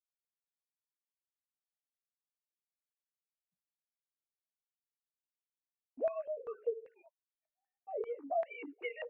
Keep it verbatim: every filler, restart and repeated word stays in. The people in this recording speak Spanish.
País, país, tienes